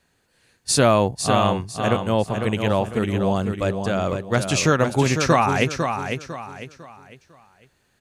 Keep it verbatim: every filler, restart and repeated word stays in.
So, so um, I don't know if I'm going to get all thirty-one, but uh, rest assured I'm going to try. Try, try, try, try.